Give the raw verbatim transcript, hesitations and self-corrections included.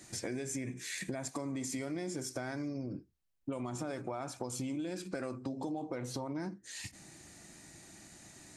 Es decir, las condiciones están lo más adecuadas posibles, pero tú como persona